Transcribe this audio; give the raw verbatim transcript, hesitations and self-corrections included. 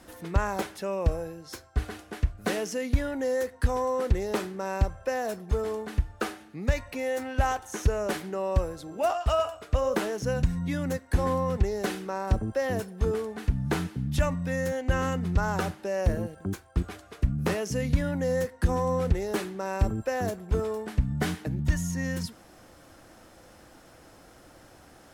my toys. There's a unicorn in my bedroom making lots of noise. Whoa, oh, oh, there's a unicorn in my bedroom jumping on my bed. There's a unicorn in my bedroom, and this is